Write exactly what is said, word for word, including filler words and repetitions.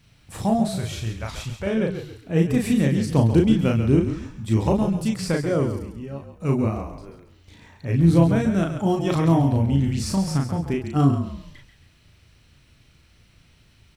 France, chez l'Archipel, a été finaliste en deux mille vingt-deux du Romantic Saga of the Year Award. Elle nous emmène en Irlande en mille huit cent cinquante et un.